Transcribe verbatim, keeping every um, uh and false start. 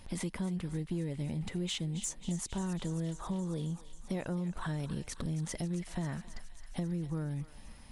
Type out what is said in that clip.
as they come to revere their intuitions and aspire to live wholly. Their own piety explains every fact, every word,